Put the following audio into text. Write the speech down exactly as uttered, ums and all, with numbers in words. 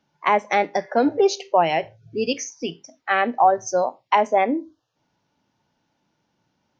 as an accomplished poet, lyricist, and also as an